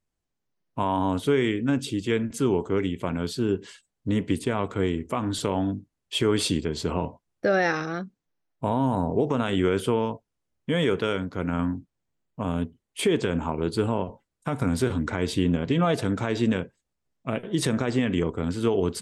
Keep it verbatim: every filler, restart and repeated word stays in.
哦，所以那期间自我隔离反而是你比较可以放松休息的时候。对啊。哦，我本来以为说，因为有的人可能呃确诊好了之后，他可能是很开心的，另外一层开心的呃一层开心的理由可能是说我